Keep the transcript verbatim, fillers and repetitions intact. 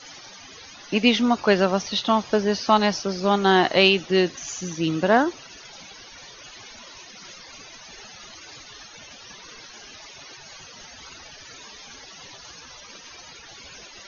E diz-me uma coisa, vocês estão a fazer só nessa zona aí de, de Sesimbra?